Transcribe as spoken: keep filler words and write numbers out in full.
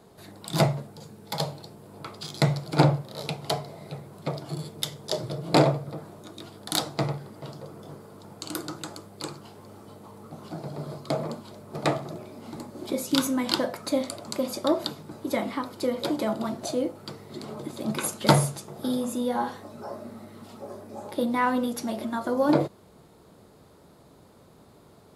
Just using my hook to get it off. You don't have to if you don't want to. I think it's just easier. Okay, now I need to make another one.